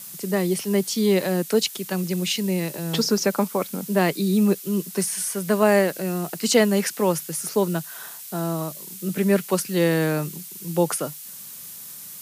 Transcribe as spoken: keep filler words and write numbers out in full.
Да, если найти э, точки там, где мужчины э, чувствуют себя комфортно. Да, и им, ну, то есть создавая, э, отвечая на их спрос, то есть условно, э, например, после бокса.